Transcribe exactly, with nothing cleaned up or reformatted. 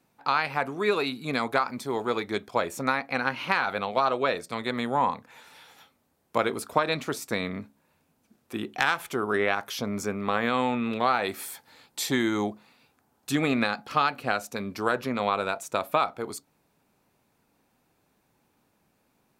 I had really, you know, gotten to a really good place. And I, and I have in a lot of ways, don't get me wrong. But it was quite interesting, the after reactions in my own life to doing that podcast and dredging a lot of that stuff up. It was